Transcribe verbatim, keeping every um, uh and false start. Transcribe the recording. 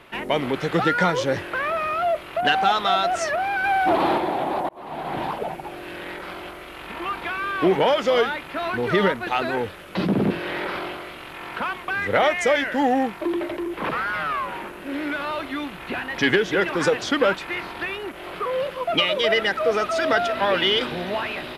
Pan mu tego nie każe. Na pomoc! Uważaj! Mówiłem panu. Wracaj tu! Czy wiesz, jak to zatrzymać? Nie, nie wiem, jak to zatrzymać, Oli.